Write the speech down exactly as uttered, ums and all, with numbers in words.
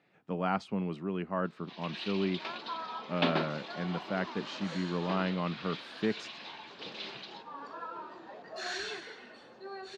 The last one was really hard for on Philly, uh, and the fact that she'd be relying on her fixed